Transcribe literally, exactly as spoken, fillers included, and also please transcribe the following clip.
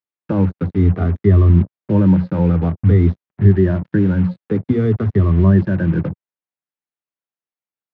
tausta siitä, että siellä on olemassa oleva base hyviä freelance-tekijöitä, siellä on lainsäädäntöä